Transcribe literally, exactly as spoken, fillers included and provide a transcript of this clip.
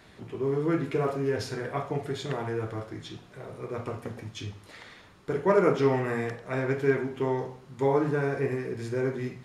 dove voi dichiarate di essere aconfessionali da partitici. Da partitici. Per quale ragione avete avuto voglia e desiderio di